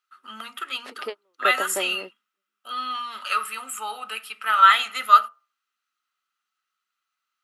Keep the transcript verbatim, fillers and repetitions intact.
Muito lindo. Que mas também... assim, um, eu vi um voo daqui pra lá e de volta